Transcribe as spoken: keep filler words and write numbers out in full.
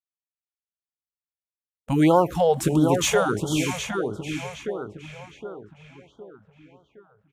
But we aren't called to be a church.